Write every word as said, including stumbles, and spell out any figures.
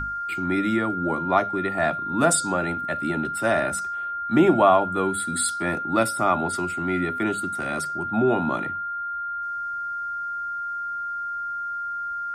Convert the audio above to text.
social media were likely to have less money at the end of the task. Meanwhile, those who spent less time on social media finished the task with more money.